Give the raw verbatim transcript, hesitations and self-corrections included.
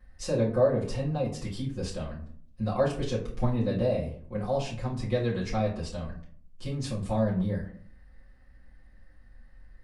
set a guard of ten knights to keep the stone, and the archbishop appointed a day when all should come together to try at the stone, kings from far and near.